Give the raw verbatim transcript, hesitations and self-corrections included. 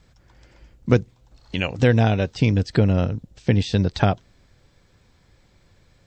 But, you know, they're not a team that's going to finish in the top